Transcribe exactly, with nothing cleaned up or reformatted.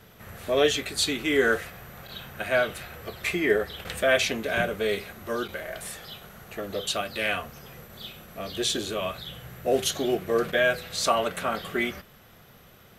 Well, as you can see here, I have a pier fashioned out of a bird bath, turned upside down. Uh, this is a old school bird bath, solid concrete.